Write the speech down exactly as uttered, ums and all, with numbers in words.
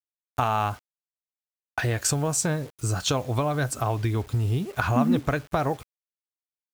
A, a jak som vlastne začal oveľa viac audioknihy a hlavne mm-hmm. pred pár rokmi